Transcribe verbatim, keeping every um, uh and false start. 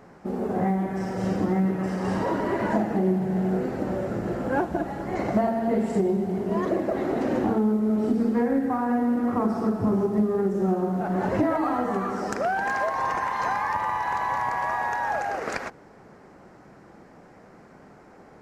That fishing. Um, she's a very fine crossword puzzle doer as well. Carol Isaacs.